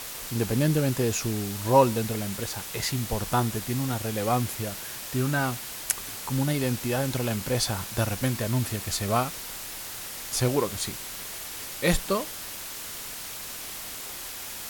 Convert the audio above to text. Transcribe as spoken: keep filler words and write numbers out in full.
independientemente de su rol dentro de la empresa, es importante, tiene una relevancia, tiene una como una identidad dentro de la empresa, de repente anuncia que se va, seguro que sí. Esto